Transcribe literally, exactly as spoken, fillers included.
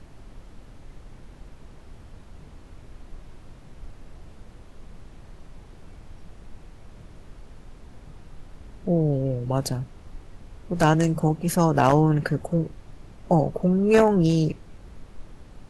오, 맞아. 나는 거기서 나온 그 공, 어, 공룡이